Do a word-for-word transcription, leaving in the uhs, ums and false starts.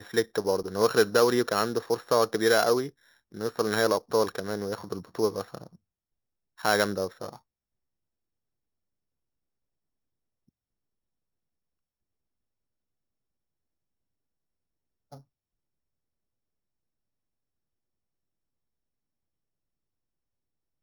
فليك برضه انه واخد الدوري وكان عنده فرصة كبيرة قوي انه يوصل لنهائي الابطال كمان وياخد البطولة، ف حاجة جامدة أوي بصراحة.